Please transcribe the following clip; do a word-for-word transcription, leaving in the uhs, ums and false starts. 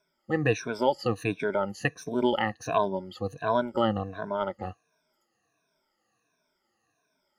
Wimbish was also featured on six Little Axe albums with Alan Glenn on harmonica.